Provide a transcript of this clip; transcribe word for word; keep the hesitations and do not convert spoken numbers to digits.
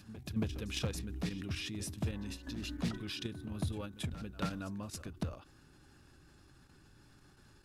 Mit, mit dem Scheiß, mit dem du schießt. Wenn ich dich google, steht nur so ein Typ mit deiner Maske da.